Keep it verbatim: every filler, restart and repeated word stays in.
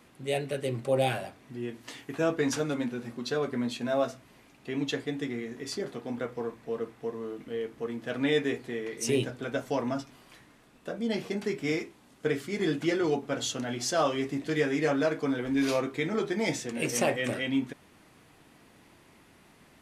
de alta temporada. Bien, estaba pensando mientras te escuchaba que mencionabas que hay mucha gente que, es cierto, compra por, por, por, eh, por internet este, en sí. estas plataformas. También hay gente que prefiere el diálogo personalizado y esta historia de ir a hablar con el vendedor, que no lo tenés en, en, en, en internet.